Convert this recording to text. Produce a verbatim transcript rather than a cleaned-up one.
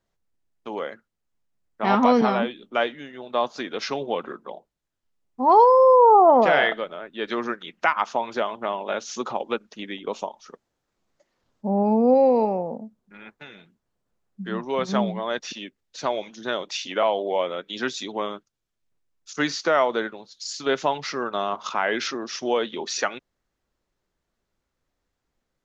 对，然后然后呢？把它来来运用到自己的生活之中。这哦个呢，也就是你大方向上来思考问题的一个方式。哦，嗯哼，比如说像我嗯刚才提，像我们之前有提到过的，你是喜欢 freestyle 的这种思维方式呢，还是说有详